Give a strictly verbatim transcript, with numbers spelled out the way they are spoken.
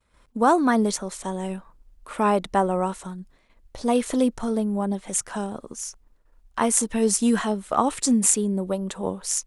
"Well, my little fellow," cried Bellerophon, playfully pulling one of his curls, "I suppose you have often seen the winged horse,